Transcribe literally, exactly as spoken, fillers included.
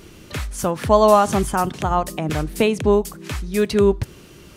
So follow us on SoundCloud and on Facebook, YouTube.